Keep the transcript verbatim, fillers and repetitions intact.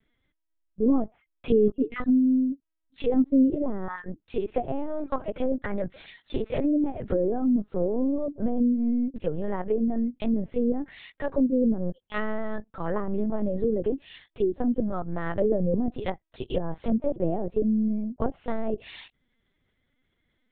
Đúng rồi, thì chị đang chị đang suy nghĩ là chị sẽ gọi thêm à nhầm chị sẽ liên hệ với một số bên kiểu như là bên em en xê á, các công ty mà người ta có làm liên quan đến du lịch ấy, thì trong trường hợp mà bây giờ nếu mà chị đặt chị uh, xem xét vé ở trên website